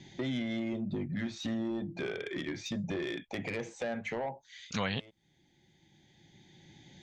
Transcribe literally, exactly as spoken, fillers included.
protéines, des glucides et aussi des, des graisses saines, tu vois. Oui. Et